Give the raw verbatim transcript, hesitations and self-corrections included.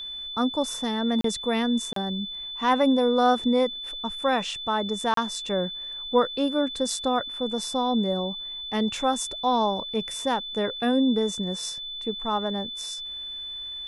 Uncle Sam and his grandson, having their love knit afresh by disaster, were eager to start for the sawmill and trust all except their own business to Providence.